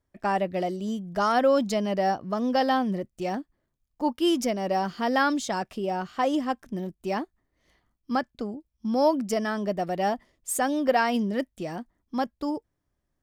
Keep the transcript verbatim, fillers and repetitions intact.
ಪ್ರಕಾರಗಳಲ್ಲಿ ಗಾರೋ ಜನರ ವಂಗಲಾ ನೃತ್ಯ, ಕುಕಿ ಜನರ ಹಲಾಮ್ ಶಾಖೆಯ ಹೈ-ಹಕ್ ನೃತ್ಯ ಮತ್ತು ಮೊಗ್ ಜನಾಂಗದವರ ಸಂಗ್ರಾಯ್ ನೃತ್ಯ ಮತ್ತು